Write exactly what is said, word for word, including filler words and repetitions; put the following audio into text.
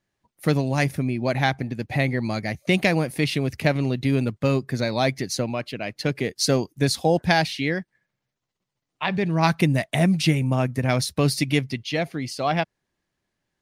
for the life of me what happened to the Panger mug. I think I went fishing with Kevin Ledoux in the boat because I liked it so much and I took it. So this whole past year, I've been rocking the M J mug that I was supposed to give to Jeffrey. So I have